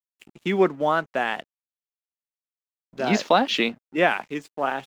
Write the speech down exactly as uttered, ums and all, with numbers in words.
he would want that. that. He's flashy. Yeah, he's flashy.